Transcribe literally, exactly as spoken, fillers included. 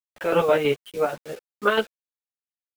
करो भाई, अच्छी बात है। मैं